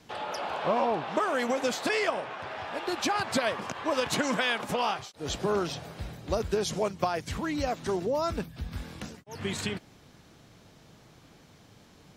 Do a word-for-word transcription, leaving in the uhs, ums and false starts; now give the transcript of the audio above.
Oh, Murray with a steal. And DeJounte with a two-hand flush. The Spurs led this one by three after one. These teams